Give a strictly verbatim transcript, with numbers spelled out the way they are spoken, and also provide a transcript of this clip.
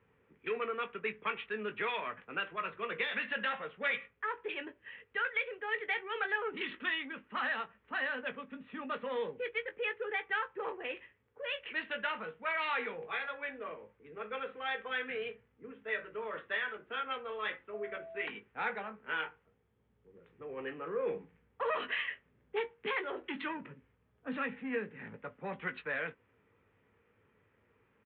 Human enough to be punched in the jaw, and that's what it's going to get. Mister Duffus, wait! After him. Don't let him go into that room alone. He's playing with fire. Fire that will consume us all. He'll disappear through that dark doorway. Quick! Mister Duffus, where are you? By the window. He's not going to slide by me. You stay at the door, Stan, and turn on the light so we can see. I've got him. Ah. Well, there's no one in the room. Oh, that panel. It's open. As I feared. Yeah, but the portrait's there.